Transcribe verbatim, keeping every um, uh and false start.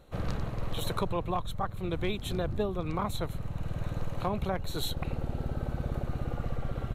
just a couple of blocks back from the beach, and they're building massive complexes.